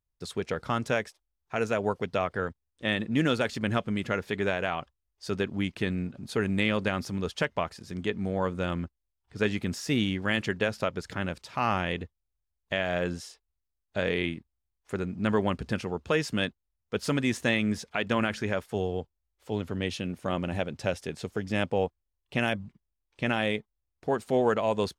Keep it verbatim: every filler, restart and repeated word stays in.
to switch our context? How does that work with Docker? And Nuno's actually been helping me try to figure that out so that we can sort of nail down some of those checkboxes and get more of them. Because as you can see, Rancher Desktop is kind of tied as a, for the number one potential replacement, but some of these things I don't actually have full, full information from and I haven't tested. So for example, can I, can I port forward all those